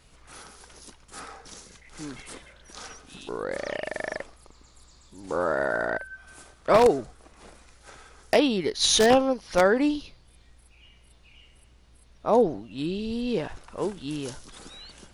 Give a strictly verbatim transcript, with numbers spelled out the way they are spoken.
Brrrr. Brrrr. Oh! Eight at seven thirty? Oh yeah. Oh yeah.